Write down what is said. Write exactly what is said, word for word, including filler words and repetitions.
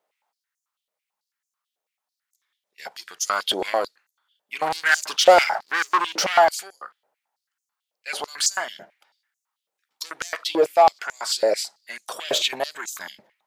Yeah, people try too hard. You don't even have to try. What, what are you trying for? That's what I'm saying. Go back to your thought process and question everything.